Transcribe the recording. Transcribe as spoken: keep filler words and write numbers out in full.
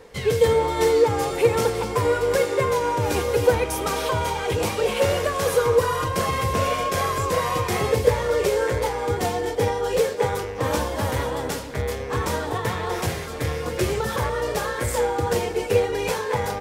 You know I love him every day. It breaks my heart when he goes away. The devil you know, the devil you don't. Ah, ah, ah. I'll give my heart and my soul if you give me your love.